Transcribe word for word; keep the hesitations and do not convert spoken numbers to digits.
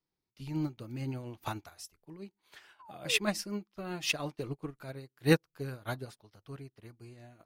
din domeniul fantasticului și mai sunt și alte lucruri care cred că radioascultătorii trebuie